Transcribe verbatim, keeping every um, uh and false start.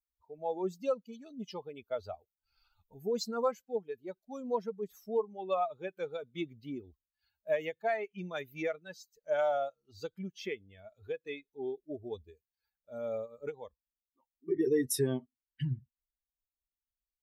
умоваў здзелкі ён нічога не казаў. Вось на ваш погляд, якой можа быць формула гэтага big deal? Якая імавернасць заключэння гэтай угоды? Рыгор. Вы ведаеце,